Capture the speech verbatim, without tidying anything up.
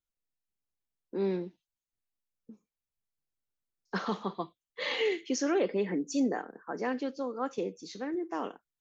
嗯，去苏州也可以很近的，好像就坐高铁几十分钟就到了。